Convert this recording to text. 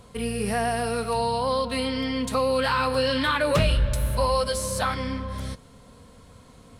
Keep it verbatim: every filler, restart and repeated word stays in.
We have all been told I will not wait for the sun.